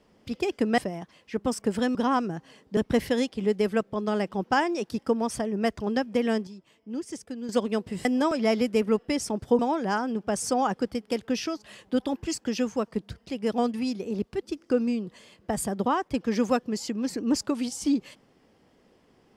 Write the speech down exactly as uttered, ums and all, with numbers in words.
que même faire. Je pense que vraiment Gramme de préférer qu'il le développe pendant la campagne et qu'il commence à le mettre en œuvre dès lundi. Nous, c'est ce que nous aurions pu faire. Maintenant, il allait développer son programme. Là, nous passons à côté de quelque chose, d'autant plus que je vois que toutes les grandes villes et les petites communes passent à droite et que je vois que M. Moscovici